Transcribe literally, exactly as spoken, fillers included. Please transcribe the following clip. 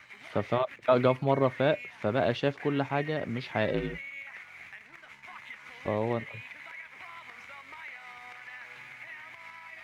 فف جه في مرة فاق، فبقى شاف كل حاجة مش حقيقية. فهو